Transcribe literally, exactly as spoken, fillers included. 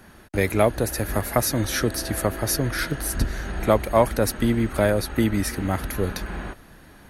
Wer glaubt, dass der Verfassungsschutz die Verfassung schützt, glaubt auch, dass Babybrei aus Babys gemacht wird.